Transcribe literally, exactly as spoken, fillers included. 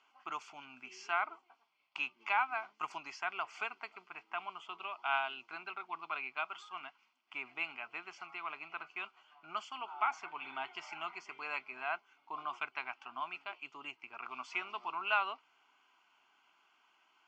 profundizar que cada profundizar la oferta que prestamos nosotros al Tren del Recuerdo para que cada persona que venga desde Santiago a la quinta región no solo pase por Limache, sino que se pueda quedar con una oferta gastronómica y turística, reconociendo por un lado